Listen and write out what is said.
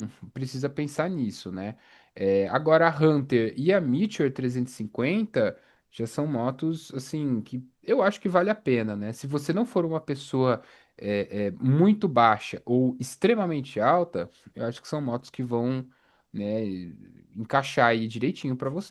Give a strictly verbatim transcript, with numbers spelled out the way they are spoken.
Precisa pensar nisso, né? É, agora a Hunter e a Meteor trezentos e cinquenta já são motos, assim, que eu acho que vale a pena, né? Se você não for uma pessoa é, é, muito baixa ou extremamente alta, eu acho que são motos que vão, né, encaixar aí direitinho para você.